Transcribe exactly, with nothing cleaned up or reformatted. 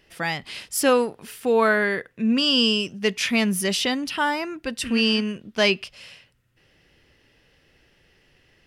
different. So for me, the transition time between mm-hmm. like